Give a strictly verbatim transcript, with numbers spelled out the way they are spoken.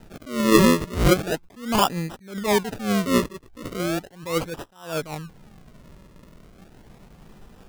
Two mountains midway between those which precede and those which follow them.